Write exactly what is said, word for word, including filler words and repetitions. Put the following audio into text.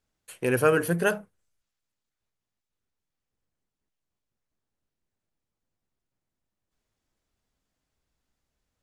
يعني فاهم الفكره.